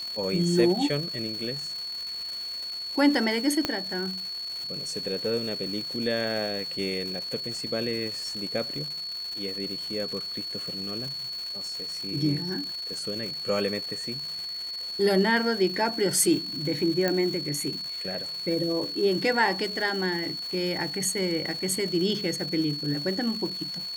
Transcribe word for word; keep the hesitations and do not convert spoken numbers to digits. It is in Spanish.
o No. Inception en inglés. Cuéntame, ¿de qué se trata? Bueno, se trata de una película que el actor principal es DiCaprio y es dirigida por Christopher Nolan. No sé si Ya. te suena, probablemente sí. Leonardo DiCaprio, sí, definitivamente que sí. Claro. Pero, ¿y en qué va? ¿Qué trama? ¿Qué, a qué se, a qué se dirige esa película? Cuéntame un poquito.